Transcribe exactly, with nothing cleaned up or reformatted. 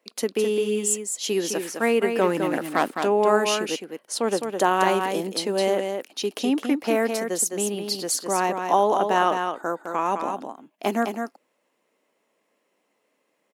to bees. She was, she was afraid, afraid of going, of going in her front, front door. door. She, would she would sort of, sort of dive, dive into, into it. She, she came, came prepared, prepared to this, to this meeting to describe, to describe all about, about her problem. problem. And her, and her